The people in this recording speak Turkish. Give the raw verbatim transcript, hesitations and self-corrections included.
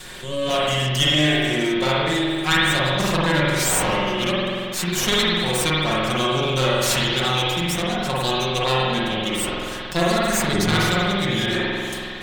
Bununla ilgili ben bir aynı zamanda haber akışı sağlıyorum. Şimdi şöyle bir konsept var. Kanalın da şeyini anlatayım sana. Kafanda daha net olursa. Pazartesi ve çarşamba günleri